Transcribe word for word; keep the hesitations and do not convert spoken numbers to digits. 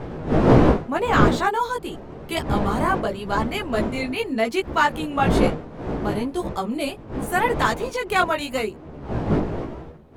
મને આશા નહોતી કે અમારા પરિવારને મંદિરની નજીક પાર્કિંગ મળશે, પરંતુ અમને સરળતાથી જગ્યા મળી ગઈ.